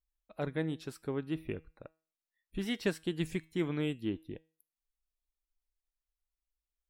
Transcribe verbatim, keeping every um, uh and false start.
органического дефекта. Физически дефективные дети.